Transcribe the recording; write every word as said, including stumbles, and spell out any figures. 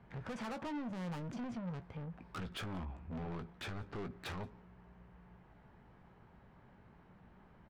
그 작업하면서 많이 친해진 것 같아요. 그렇죠. 뭐 제가 또 작업